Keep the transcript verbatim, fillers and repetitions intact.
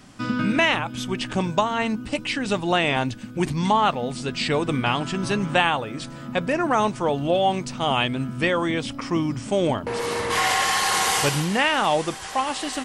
Maps which combine pictures of land with models that show the mountains and valleys have been around for a long time in various crude forms. But now the process of